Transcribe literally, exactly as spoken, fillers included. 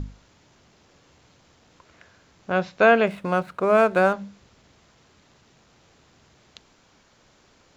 остались москва да